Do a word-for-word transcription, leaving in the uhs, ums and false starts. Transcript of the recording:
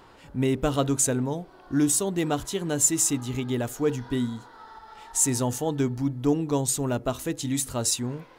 Mais paradoxalement, le sang des martyrs n'a cessé d'irriguer la foi du pays. Ces enfants de Budong en sont la parfaite illustration,